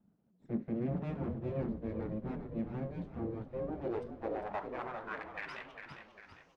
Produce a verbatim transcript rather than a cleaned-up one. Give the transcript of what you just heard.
Se celebran los días de Navidad y Reyes con motivo de la celebración de las fiestas.